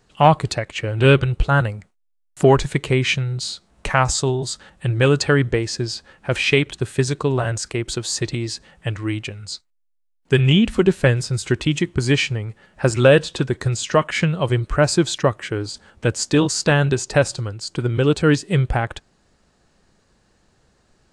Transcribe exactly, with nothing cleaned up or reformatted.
architecture and urban planning. Fortifications, castles, and military bases have shaped the physical landscapes of cities and regions. The need for defense and strategic positioning has led to the construction of impressive structures that still stand as testaments to the military's impact